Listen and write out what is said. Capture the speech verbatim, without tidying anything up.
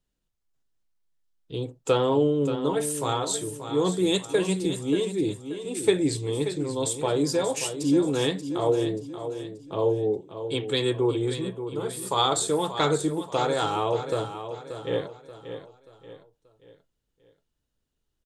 Então, não é fácil. E o ambiente que a gente vive, infelizmente, no nosso país é hostil, né, ao, ao empreendedorismo. Não é fácil, é uma carga tributária alta. É,